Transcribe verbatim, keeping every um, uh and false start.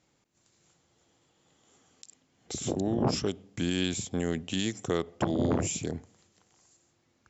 слушать песню дико тусим